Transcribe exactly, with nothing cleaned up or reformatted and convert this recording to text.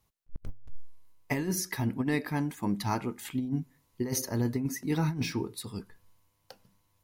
Alice kann unerkannt vom Tatort fliehen, lässt allerdings ihre Handschuhe zurück.